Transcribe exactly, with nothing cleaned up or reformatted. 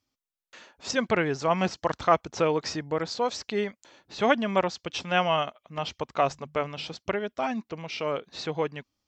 Всім привіт! З вами Спортхаб і це Олексій Борисовський. Сьогодні ми розпочнемо наш подкаст, напевно, що з привітань, тому що сьогодні